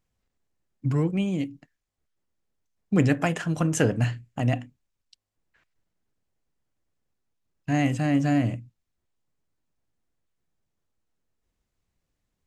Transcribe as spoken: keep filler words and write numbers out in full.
บรูคนี่เหมือนจะไปทำคอนเสิร์ตนะอันเนี้ยใช่ใช่ใช่